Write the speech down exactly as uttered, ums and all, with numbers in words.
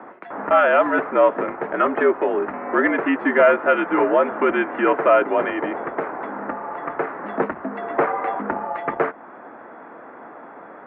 Hi, I'm Rhys Nelson, and I'm Joe Foley. We're going to teach you guys how to do a one-footed heel side one eighty.